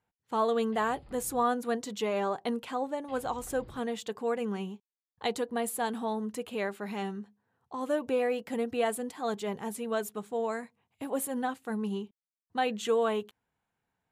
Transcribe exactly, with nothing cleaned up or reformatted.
Following that, the Swans went to jail and Kelvin was also punished accordingly. I took my son home to care for him. Although Barry couldn't be as intelligent as he was before, it was enough for me. My joy